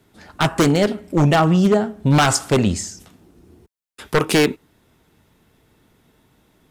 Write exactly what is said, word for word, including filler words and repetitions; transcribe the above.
a tener una vida más feliz. Porque